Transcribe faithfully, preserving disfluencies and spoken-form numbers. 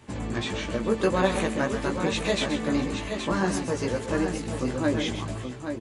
بود دوباره خدمتتان پیشکش میکنیم و از پذیرفتن تلفن‌های شما.